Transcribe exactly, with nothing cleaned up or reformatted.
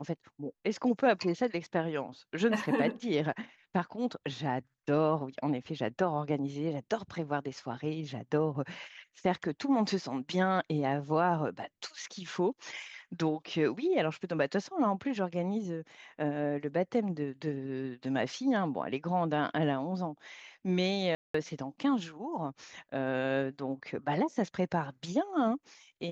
En fait, bon, est-ce qu'on peut appeler ça de l'expérience? Je ne saurais pas te dire. Par contre, j'adore, oui, en effet, j'adore organiser, j'adore prévoir des soirées, j'adore euh, faire que tout le monde se sente bien et avoir euh, bah, tout ce qu'il faut. Donc euh, oui, alors je peux tomber. De toute façon, là en plus, j'organise euh, euh, le baptême de, de- de ma fille, hein. Bon, elle est grande, hein, elle a onze ans, mais euh, c'est dans quinze jours. Euh, donc bah là, ça se prépare bien, hein. Et